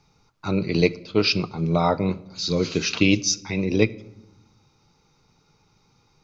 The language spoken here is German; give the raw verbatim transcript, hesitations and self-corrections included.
An elektrischen Anlagen sollte stets ein Elekt